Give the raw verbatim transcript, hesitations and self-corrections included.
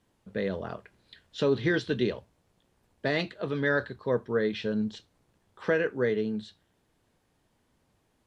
bailout. So here's the deal. Bank of America Corporation's credit ratings